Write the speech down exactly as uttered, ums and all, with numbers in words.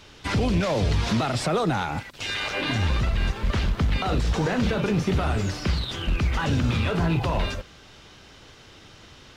Un nou Barcelona. Els quaranta principals. El millor del pop.